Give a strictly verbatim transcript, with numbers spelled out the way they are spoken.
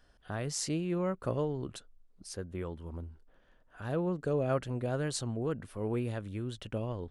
"I see you are cold," said the old woman. "I will go out and gather some wood, for we have used it all."